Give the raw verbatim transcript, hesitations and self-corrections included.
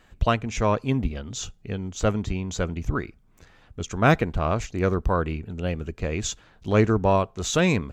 Plankinshaw Indians in seventeen seventy-three. Mister McIntosh, the other party in the name of the case, later bought the same